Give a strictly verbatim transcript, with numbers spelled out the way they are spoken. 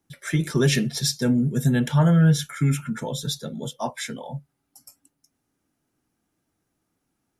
The pre-collision system with an autonomous cruise control system was optional.